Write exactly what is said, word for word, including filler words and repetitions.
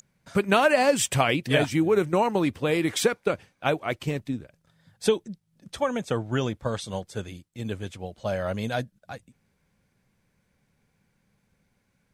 but not as tight yeah. as you would have normally played, except the, I, I can't do that. So tournaments are really personal to the individual player. I mean, I, I